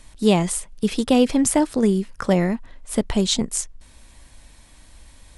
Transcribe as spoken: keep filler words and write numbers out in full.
Yes, if he gave himself leave, Clara, said Patience.